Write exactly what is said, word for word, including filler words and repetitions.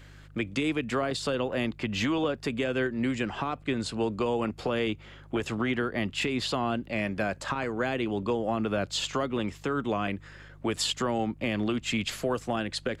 McDavid, Draisaitl, and Caggiula together. Nugent Hopkins will go and play with Reeder and Chiasson, and uh, Ty Rattie will go onto that struggling third line with Strome and Lucic. Fourth line expected